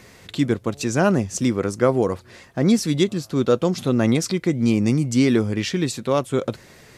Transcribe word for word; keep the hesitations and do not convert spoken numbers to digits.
Киберпартизаны, сливы разговоров, они свидетельствуют о том, что на несколько дней, на неделю решили ситуацию от...